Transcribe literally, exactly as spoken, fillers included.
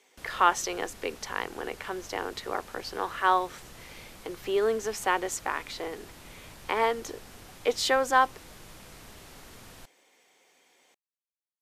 costing us big time when it comes down to our personal health and feelings of satisfaction. And it shows up